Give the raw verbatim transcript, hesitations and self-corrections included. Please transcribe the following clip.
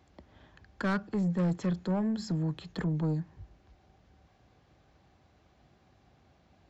Как издать ртом звуки трубы?